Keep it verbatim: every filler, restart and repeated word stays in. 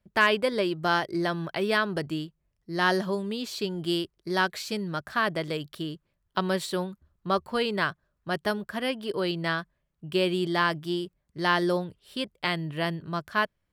ꯃꯇꯥꯏꯗ ꯂꯩꯕ ꯂꯝ ꯑꯌꯥꯝꯕꯗꯤ ꯂꯥꯜꯍꯧꯃꯤꯁꯤꯡꯒꯤ ꯂꯥꯛꯁꯤꯟ ꯃꯈꯥꯗ ꯂꯩꯈꯤ ꯑꯃꯁꯨꯡ ꯃꯈꯣꯏꯅ ꯃꯇꯝ ꯈꯔꯒꯤ ꯑꯣꯏꯅ ꯒꯦꯔꯤꯂꯥꯒꯤ ꯂꯥꯜꯂꯣꯡ ꯍꯤꯠ ꯑꯦꯟ ꯔꯟ ꯃꯈꯥ